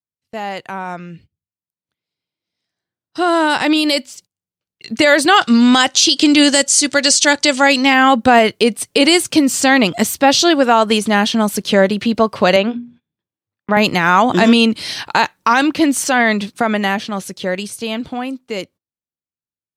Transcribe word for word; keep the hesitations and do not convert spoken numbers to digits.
that, um, uh, I mean, it's, there's not much he can do that's super destructive right now, but it's, it is concerning, especially with all these national security people quitting right now. Mm-hmm. I mean, I, I'm concerned from a national security standpoint that